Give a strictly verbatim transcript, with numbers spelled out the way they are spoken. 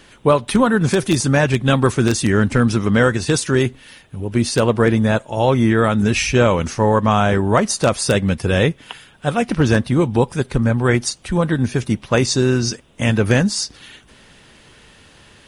Well, two hundred fifty is the magic number for this year in terms of America's history, and we'll be celebrating that all year on this show. And for my Right Stuff segment today, I'd like to present to you a book that commemorates two hundred fifty places and events